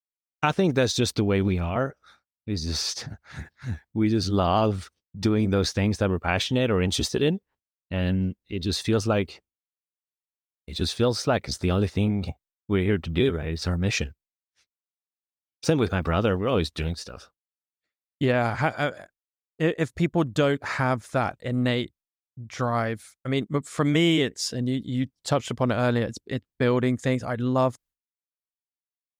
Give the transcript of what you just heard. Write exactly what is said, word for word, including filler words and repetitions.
I think that's just the way we are. It's just, we just love doing those things that we're passionate or interested in. And it just feels like, it just feels like it's the only thing we're here to do, right? It's our mission. Same with my brother. We're always doing stuff. Yeah. If people don't have that innate drive, I mean, for me, it's, and you, you touched upon it earlier, it's, it's building things. I love